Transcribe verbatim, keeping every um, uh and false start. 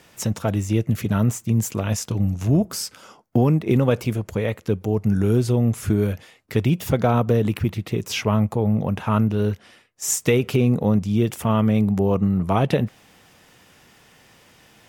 zentralisierten Finanzdienstleistungen wuchs und innovative Projekte boten Lösungen für Kreditvergabe, Liquiditätsschwankungen und Handel. Staking und Yield Farming wurden weiterentwickelt.